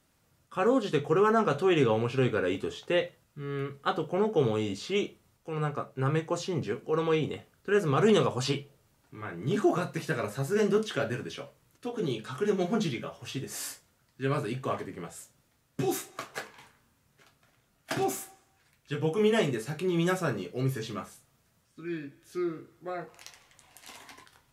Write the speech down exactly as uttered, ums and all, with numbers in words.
かろうじてこれはなんかトイレが面白いからいいとして、うん、あとこの子もいいし、このなんかなめこ真珠これもいいね。とりあえず丸いのが欲しい。まあにこ買ってきたからさすがにどっちか出るでしょ。特に隠れ桃尻が欲しいです。じゃあまずいっこ開けていきます。ポスポス。じゃあ僕見ないんで先に皆さんにお見せします。スリー、ツー、ワン。